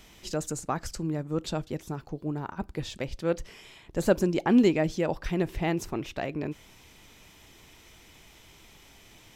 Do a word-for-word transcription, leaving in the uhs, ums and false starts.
dass das Wachstum der Wirtschaft jetzt nach Corona abgeschwächt wird. Deshalb sind die Anleger hier auch keine Fans von steigenden